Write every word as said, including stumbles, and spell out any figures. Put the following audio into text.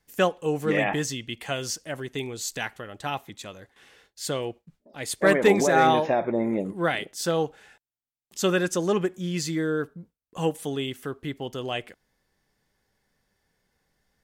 felt overly yeah. busy because everything was stacked right on top of each other. So I spread things out. That's happening and... Right. So, so that it's a little bit easier, hopefully, for people to like